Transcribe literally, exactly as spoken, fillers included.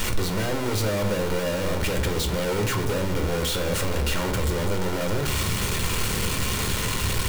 His Mademoiselle Belvoir object to his marriage with M. de Morcerf on account of loving another?